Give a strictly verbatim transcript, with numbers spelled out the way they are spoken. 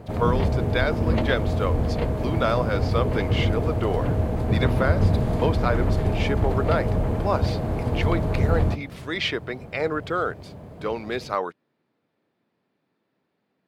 Pearls to dazzling gemstones, Blue Nile has something she'll adore. Need it fast? Most items can ship overnight. Plus, enjoy guaranteed free shipping and returns. Don't miss our